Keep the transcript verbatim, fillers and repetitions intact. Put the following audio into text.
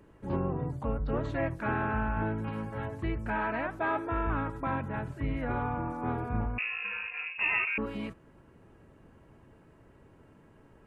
kò tó ṣe ká tí kàrẹ́ bá máa padà sí ọ.